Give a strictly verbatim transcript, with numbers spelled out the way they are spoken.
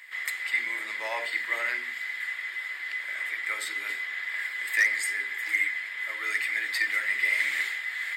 keep moving the ball, keep running. And I think those are the, the things that we are really committed to during the game.